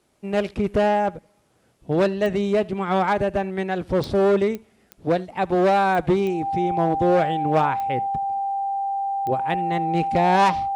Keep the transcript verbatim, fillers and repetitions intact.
إن الكتاب هو الذي يجمع عددا من الفصول والأبواب في موضوع واحد، وأن النكاح